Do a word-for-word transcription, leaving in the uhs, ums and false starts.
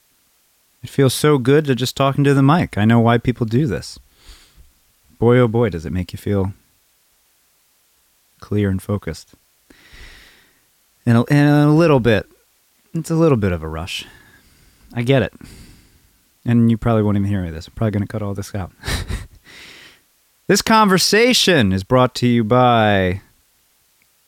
It feels so good to just talking to the mic. I know why people do this. Boy, oh boy, does it make you feel clear and focused. And a, and a little bit, it's a little bit of a rush. I get it. And you probably won't even hear any of this. I'm probably going to cut all this out. This conversation is brought to you by